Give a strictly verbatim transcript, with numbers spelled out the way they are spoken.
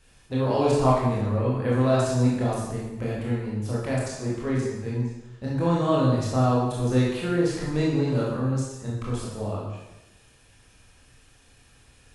They were always talking in a row, everlastingly gossiping, bantering, and sarcastically praising things, and going on in a style which was a curious commingling of earnest and persiflage.